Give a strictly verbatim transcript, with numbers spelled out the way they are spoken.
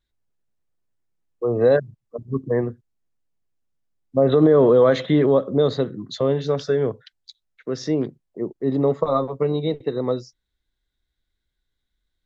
Pois é, tá tudo bem. Mas, ô meu, eu acho que. o- Meu, sabe- só antes de nós sair, meu. Tipo assim, eu- ele não falava pra ninguém, tá ligado? Mas